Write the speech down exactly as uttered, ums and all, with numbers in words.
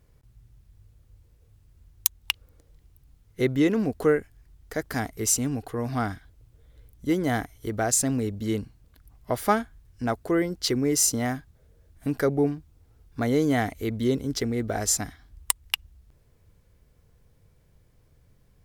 Ebien mu kor keka esia mu kor ho a yenya ebaasa mu ebien. Ɔfa na kor nkyemu esia nkabom ma yenya ebien nkyemu ebaasa.